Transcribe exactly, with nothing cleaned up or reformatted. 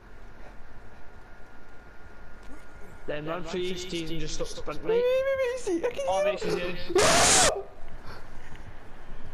Then run for you, Stephen, just stop sprint, mate. Oh, makes you do.